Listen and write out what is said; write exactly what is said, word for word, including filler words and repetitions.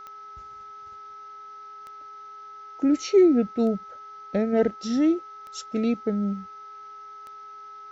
включи ютуб энерджи с клипами